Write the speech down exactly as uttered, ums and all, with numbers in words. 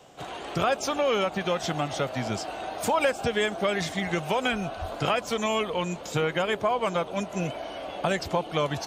drei zu null hat die deutsche Mannschaft dieses vorletzte W M-Quali-Spiel gewonnen. drei zu null und äh, Gary Pauband hat unten Alex Popp, glaube ich,